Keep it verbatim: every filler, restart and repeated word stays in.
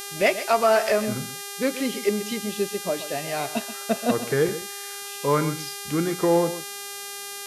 weg, aber ähm, ja. wirklich im tiefen Schleswig-Holstein, ja. Okay. Und du, Nico,